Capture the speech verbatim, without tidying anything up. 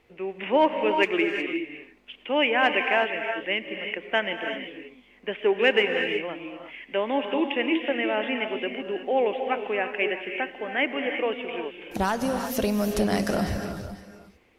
Duboko zaglibili. Što ja da kažem studentima kad stanem pred njih? Da se ugledaju na Milan. Da ono što uče ništa ne važi, nego da budu ološ svakojaka i da će tako najbolje proći u životu. Radio Free Montenegro.